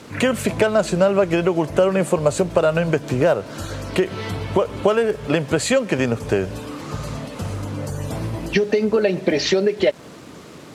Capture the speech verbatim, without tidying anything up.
¿Qué el fiscal nacional va a querer ocultar una información para no investigar? ¿Qué, cuál, ¿Cuál es la impresión que tiene usted? Yo tengo la impresión de que